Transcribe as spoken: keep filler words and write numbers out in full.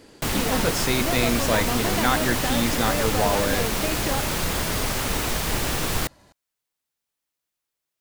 People that say things like, you know, not your keys, not your wallet.